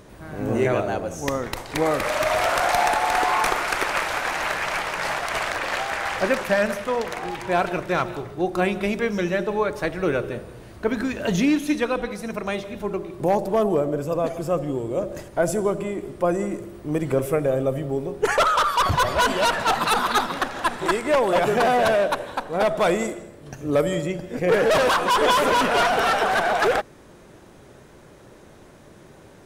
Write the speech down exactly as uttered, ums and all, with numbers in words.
Diego Navas. Word, word. अच्छा fans तो प्यार करते हैं आपको, वो कहीं कहीं पे मिल जाए तो वो एक्साइटेड हो जाते हैं। कभी कोई अजीब सी जगह पे किसी ने फरमाइश की फोटो की? बहुत बार हुआ है मेरे साथ, आपके साथ भी होगा। ऐसे होगा कि पाजी मेरी गर्लफ्रेंड है, आई लव यू बोल दो। ये क्या हो गया भाई, लव यू जी।